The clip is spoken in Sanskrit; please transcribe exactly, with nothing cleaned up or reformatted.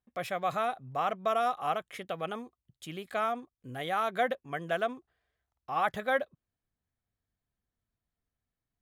पशवः बार्बरा आरक्षितवनं, चिलिकां, नयागढ् मण्डलम्, आठगढ्